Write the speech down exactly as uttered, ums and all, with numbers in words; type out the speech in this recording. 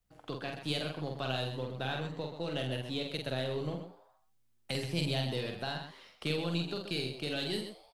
tocar tierra como para desbordar un poco la energía que trae uno. Es genial, de verdad. Qué bonito que, que lo hayas